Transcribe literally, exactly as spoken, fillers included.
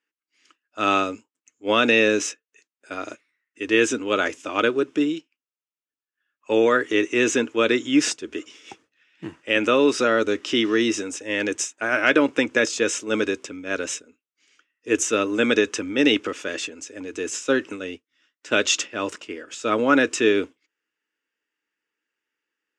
Uh, one is uh, it isn't what I thought it would be, or it isn't what it used to be. Hmm. And those are the key reasons. And it's I, I don't think that's just limited to medicine. It's uh, limited to many professions, and it has certainly touched healthcare. So I wanted to